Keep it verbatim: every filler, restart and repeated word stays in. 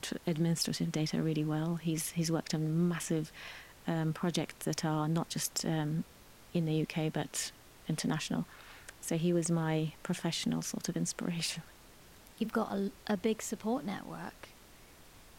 administrative data really well. He's he's worked on massive um, projects that are not just um, in the U K but international. So he was my professional sort of inspiration. You've got a, a big support network.